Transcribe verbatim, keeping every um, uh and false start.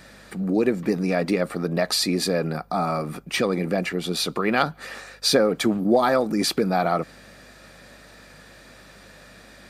would have been the idea for the next season of Chilling Adventures of Sabrina. So to wildly spin that out of